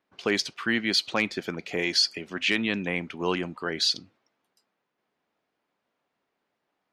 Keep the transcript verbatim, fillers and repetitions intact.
replaced a previous plaintiff in the case, a Virginian named William Grayson.